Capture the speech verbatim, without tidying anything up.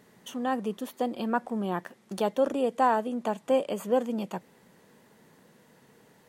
Gaixotasunak dituzten emakumeak, jatorri eta adin tarte ezberdinetakoak.